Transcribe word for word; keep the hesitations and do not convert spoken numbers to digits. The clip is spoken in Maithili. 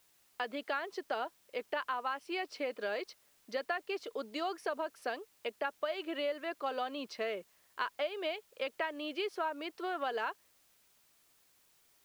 अधिकांशतः एकटा आवासीय क्षेत्र अछि जतय किछु उद्योगसभक सङ्ग एकटा पैघ रेलवे कॉलोनी छै आ एहिमे एकटा निजी स्वामित्व वला